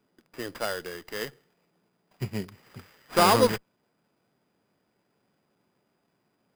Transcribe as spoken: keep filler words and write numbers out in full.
the entire day, okay? So I was